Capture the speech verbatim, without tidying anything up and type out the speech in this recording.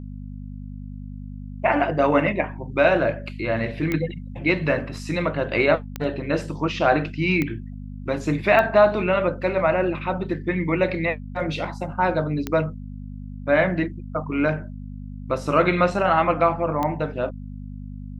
لا لا، ده هو نجح، خد بالك، يعني الفيلم ده نجح جدا. انت السينما كانت ايام كانت الناس تخش عليه كتير، بس الفئه بتاعته اللي انا بتكلم عليها اللي حبت الفيلم بيقول لك ان هي مش احسن حاجه بالنسبه لهم. فاهم؟ دي الفكره كلها. بس الراجل مثلا عمل جعفر العمدة، مش عارف